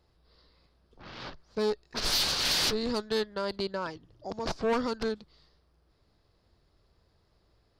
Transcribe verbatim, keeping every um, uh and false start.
three hundred ninety-nine, almost four hundred.